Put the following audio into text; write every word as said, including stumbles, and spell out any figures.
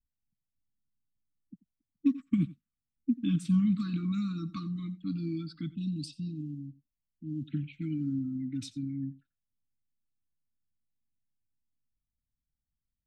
Et sinon, toi, Ilona, euh, parle-moi un peu de ce que t'aimes aussi en, en culture euh, gastronomique.